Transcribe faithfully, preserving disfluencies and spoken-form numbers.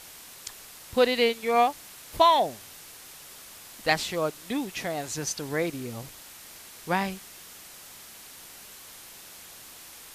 Put it in your phone. That's your new transistor radio, right?